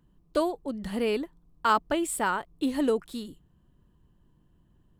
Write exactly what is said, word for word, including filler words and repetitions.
तो उद्धरेल आपैसा इहलोकी.